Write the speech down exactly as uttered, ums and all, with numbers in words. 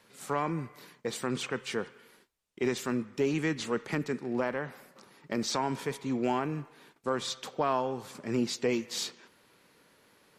from is from Scripture. It is from David's repentant letter in Psalm fifty-one, verse twelve, and he states,